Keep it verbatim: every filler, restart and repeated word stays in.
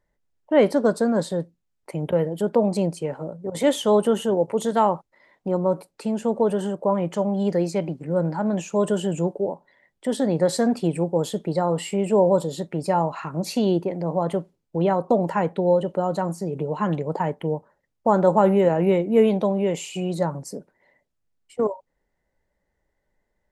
对，这个真的是挺对的，就动静结合。有些时候就是我不知道你有没有听说过，就是关于中医的一些理论，他们说就是如果就是你的身体如果是比较虚弱或者是比较寒气一点的话，就不要动太多，就不要让自己流汗流太多，不然的话越来越越运动越虚这样子。就